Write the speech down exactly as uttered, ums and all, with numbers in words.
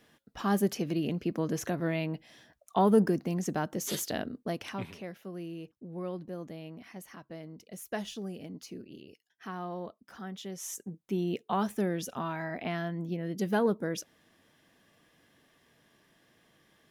positivity in people discovering all the good things about the system, like how mm-hmm. carefully world building has happened, especially in two E, how conscious the authors are and, you know, the developers.